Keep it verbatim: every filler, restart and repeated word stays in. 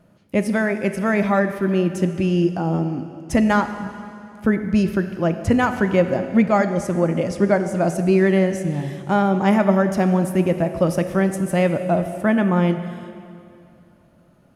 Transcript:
It's very, it's very hard for me to be, um, to not for, be for, like, to not forgive them, regardless of what it is, regardless of how severe it is. Yeah. Um, I have a hard time once they get that close. Like, for instance, I have a, a friend of mine